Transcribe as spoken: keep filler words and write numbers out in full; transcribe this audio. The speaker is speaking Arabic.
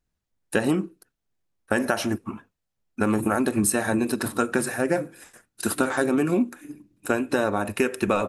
فاهم؟ فانت عشان يكون لما يكون عندك مساحه ان انت تختار كذا حاجه، بتختار حاجه منهم. فانت بعد كده بتبقى